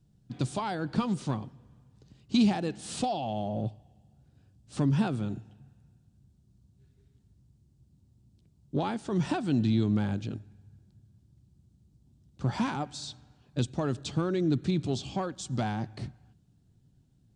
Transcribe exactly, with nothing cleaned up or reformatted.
did the fire come from? He had it fall from heaven. Why from heaven, do you imagine? Perhaps as part of turning the people's hearts back